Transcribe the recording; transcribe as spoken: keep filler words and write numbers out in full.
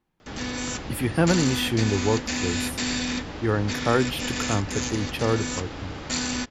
If you have any issue in the workplace, you are encouraged to contact the H R department.